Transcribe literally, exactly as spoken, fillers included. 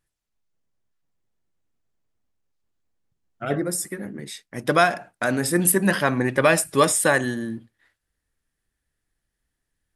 عادي بس كده ماشي. انت بقى انا سيبني سيبني اخمن، انت بقى عايز توسع ال...